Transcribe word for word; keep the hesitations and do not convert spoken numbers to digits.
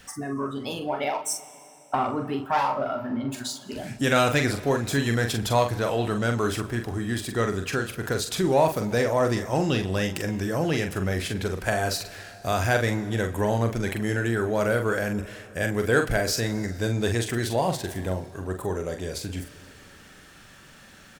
members and anyone else uh, would be proud of and interested in. You know, I think it's important too, you mentioned talking to older members or people who used to go to the church, because too often they are the only link and the only information to the past, uh, having, you know, grown up in the community or whatever, and, and with their passing, then the history is lost if you don't record it, I guess. Did you?